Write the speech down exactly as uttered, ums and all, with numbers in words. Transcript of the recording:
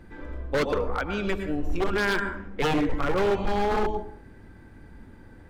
Otro, a mí me funciona el palomo